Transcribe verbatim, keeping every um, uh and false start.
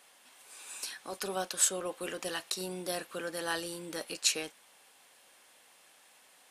ho trovato solo quello della Kinder, quello della Lindt eccetera.